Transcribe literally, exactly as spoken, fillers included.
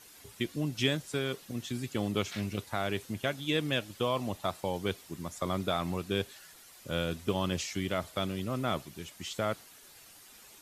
اون جنس اون چیزی که اون داشت اونجا تعریف میکرد یه مقدار متفاوت بود. مثلا در مورد دانشجویی رفتن و اینا نبودش، بیشتر